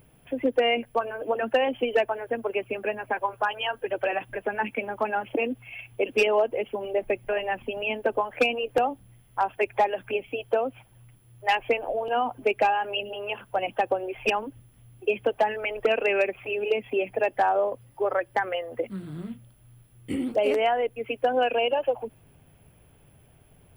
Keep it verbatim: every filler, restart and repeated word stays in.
No sé si ustedes, cono- bueno, ustedes sí ya conocen porque siempre nos acompañan, pero para las personas que no conocen, el pie bot es un defecto de nacimiento congénito, afecta a los piecitos, nacen uno de cada mil niños con esta condición y es totalmente reversible si es tratado correctamente. Uh-huh. La idea de Piecitos Guerreros es justamente